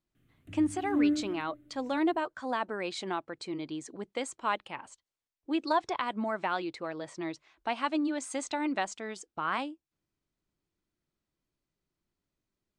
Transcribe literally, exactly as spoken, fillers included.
Consider reaching out to learn about collaboration opportunities with this podcast. We'd love to add more value to our listeners by having you assist our investors by